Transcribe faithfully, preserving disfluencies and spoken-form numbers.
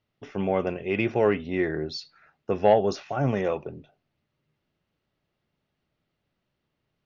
For more than eighty-four years, the vault was finally opened.